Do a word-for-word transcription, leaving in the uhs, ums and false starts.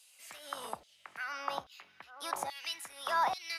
See, on me, you turn into your enemy.